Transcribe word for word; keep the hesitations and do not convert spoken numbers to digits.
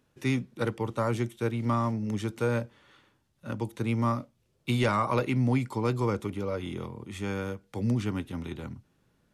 Ty reportáže, kterýma můžete, nebo kterýma i já, ale i moji kolegové to dělají, jo, že pomůžeme těm lidem.